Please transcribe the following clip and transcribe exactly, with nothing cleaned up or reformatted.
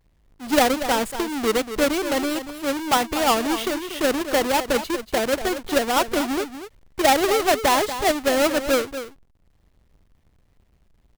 જ્યારે કાસ્ટિંગ ડિરેક્ટરે મને એક ફિલ્મ માટે ઓડિશન શરૂ કર્યા પછી તરત જ જવાબ કહ્યું ત્યારે હું હતાશ થઈ ગયો હતો.